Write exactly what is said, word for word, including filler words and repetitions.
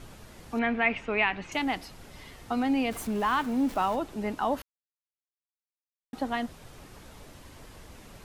Und dann sage ich so, ja, das ist ja nett. Und wenn ihr jetzt einen Laden baut und den auf rein